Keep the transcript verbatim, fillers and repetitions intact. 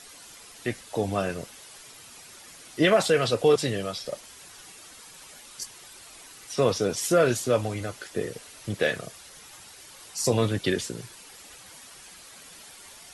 結構前の。いました、いました。高知にはいました。そうですね。スアレスはもういなくて、みたいな。その時期ですね。